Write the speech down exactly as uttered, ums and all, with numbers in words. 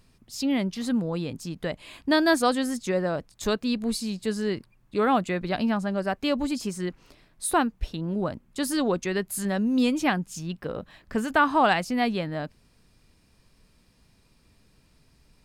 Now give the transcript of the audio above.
新人就是磨演技，对。那那时候就是觉得，除了第一部戏就是有让我觉得比较印象深刻之外，第二部戏其实算平稳，就是我觉得只能勉强及格。可是到后来现在演的